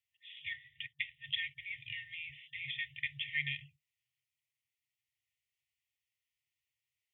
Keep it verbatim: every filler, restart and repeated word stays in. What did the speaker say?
Japanese Army stationed in China.